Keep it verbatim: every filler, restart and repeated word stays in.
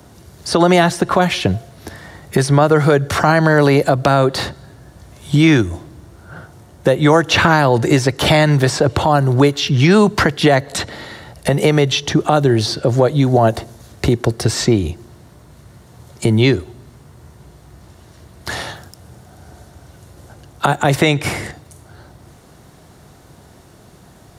So let me ask the question, is motherhood primarily about you? That your child is a canvas upon which you project an image to others of what you want people to see in you? I, I think